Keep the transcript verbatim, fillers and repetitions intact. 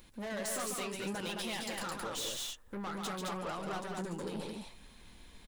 There are some things that money can't accomplish, remarked young Rockwell rather gloomily.